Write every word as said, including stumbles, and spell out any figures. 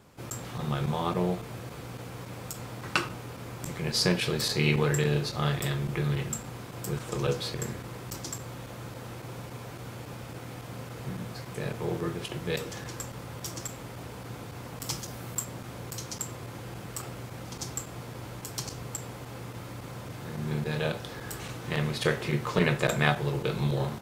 on my model, you can essentially see what it is I am doing with the lips here. Let's get that over just a bit. And move that up. And we start to clean up that map a little bit more.